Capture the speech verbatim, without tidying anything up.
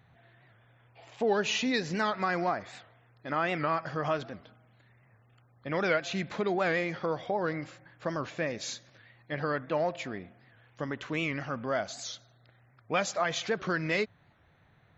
For she is not my wife, and I am not her husband. In order that she put away her whoring from her face, and her adultery from between her breasts, lest I strip her naked